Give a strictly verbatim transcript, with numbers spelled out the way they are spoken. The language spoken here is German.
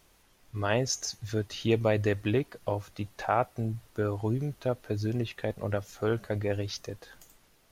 Meist wird hierbei der Blick auf die Taten berühmter Persönlichkeiten oder Völker gerichtet.